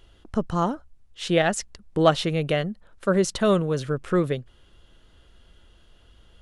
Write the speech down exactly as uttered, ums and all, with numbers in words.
"Papa?" she asked, blushing again, for his tone was reproving.